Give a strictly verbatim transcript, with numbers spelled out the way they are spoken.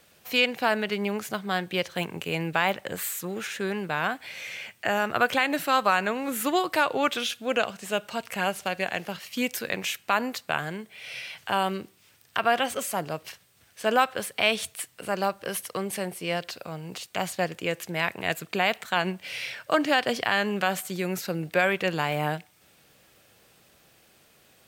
Auf jeden Fall mit den Jungs nochmal ein Bier trinken gehen, weil es so schön war. Ähm, aber kleine Vorwarnung, so chaotisch wurde auch dieser Podcast, weil wir einfach viel zu entspannt waren. Ähm, aber das ist salopp. Salopp ist echt, salopp ist unzensiert und das werdet ihr jetzt merken. Also bleibt dran und hört euch an, was die Jungs von Buried Alive